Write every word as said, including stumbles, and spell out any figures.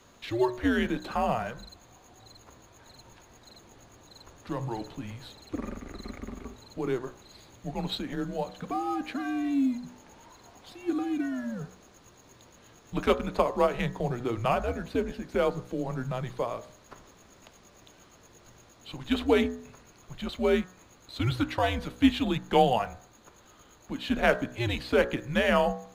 short period of time, drum roll please, whatever, we're going to sit here and watch. Goodbye, train. See you later. Look up in the top right hand corner though, nine hundred seventy-six thousand four hundred ninety-five. So we just wait, we just wait. As soon as the train's officially gone, which should happen any second now,